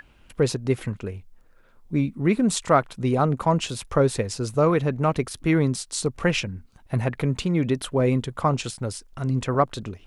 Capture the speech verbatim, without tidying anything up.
express it differently. We reconstruct the unconscious process as though it had not experienced suppression and had continued its way into consciousness uninterruptedly.